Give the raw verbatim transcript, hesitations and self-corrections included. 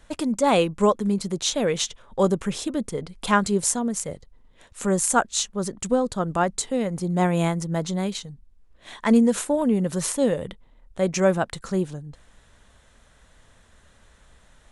The second day brought them into the cherished, or the prohibited, county of Somerset, for as such was it dwelt on by turns in Marianne's imagination, and in the forenoon of the third they drove up to Cleveland.